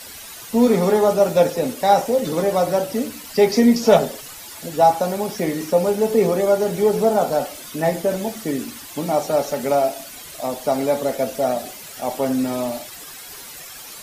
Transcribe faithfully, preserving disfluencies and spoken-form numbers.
Tour Hiware बाजार दर्शन काय असं हिवरे बाजारची शैक्षणिक सहल. जाताना मग शिर्डी समजलं तर हिवरे बाजार दिवसभर राहतात, नाहीतर मग शिर्डी. म्हणून असा सगळा चांगल्या प्रकारचा आपण